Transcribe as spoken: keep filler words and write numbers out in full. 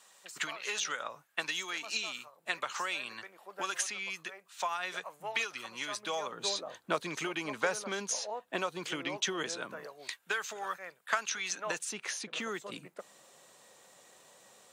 between Israel and the U A E and Bahrain will exceed five billion U S dollars, not including investments and not including tourism. Therefore, countries that seek security